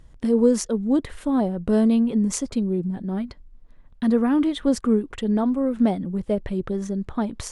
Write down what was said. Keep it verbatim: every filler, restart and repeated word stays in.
There was a wood fire burning in the sitting room that night, and around it was grouped a number of men with their papers and pipes.